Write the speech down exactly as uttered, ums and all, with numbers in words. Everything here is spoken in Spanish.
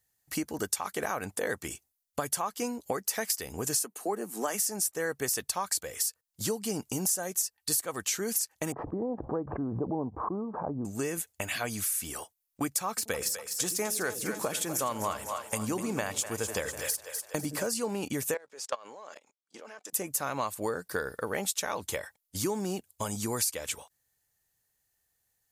people to talk it out in therapy. By talking or texting with a supportive licensed therapist at Talkspace, you'll gain insights, discover truths, and experience breakthroughs that will improve how you live and how you feel. With Talkspace, just answer a few questions online, and you'll be matched with a therapist. And because you'll meet your therapist online, you don't have to take time off work or arrange childcare. You'll meet on your schedule.